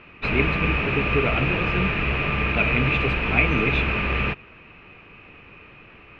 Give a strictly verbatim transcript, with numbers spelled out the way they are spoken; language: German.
Lebensmittelprodukte oder andere sind, da fände ich das peinlich.